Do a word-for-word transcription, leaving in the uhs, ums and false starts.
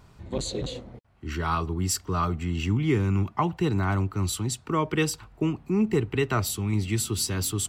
vocês. Já Luiz Cláudio e Giuliano alternaram canções próprias com interpretações de sucessos